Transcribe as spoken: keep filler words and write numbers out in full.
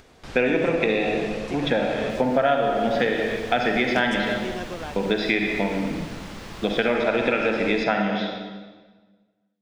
Pero yo creo que, pucha, comparado, no sé, hace diez años, por decir, con los errores arbitrales de hace diez años,